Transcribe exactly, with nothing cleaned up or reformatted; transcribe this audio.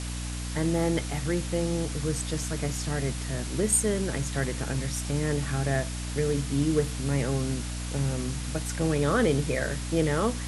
And then everything was just like I started to listen, I started to understand how to really be with my own, um, what's going on in here, you know?